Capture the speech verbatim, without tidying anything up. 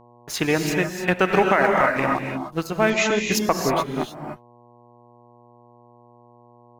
Вселенцы — это другая проблема, вызывающая беспокойство.